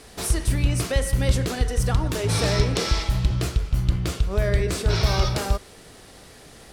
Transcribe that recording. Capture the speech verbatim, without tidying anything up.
The tree is best measured when it is down, they say. Where is your God now?